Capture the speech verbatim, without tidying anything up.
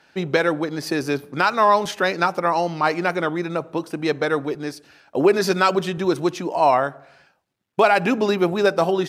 Be better witnesses, if not in our own strength, not in our own might. You're not going to read enough books to be a better witness. A witness is not what you do, it's what you are. But I do believe if we let the Holy